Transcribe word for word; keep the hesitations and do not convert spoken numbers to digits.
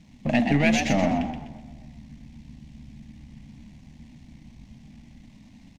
We're at the restaurant.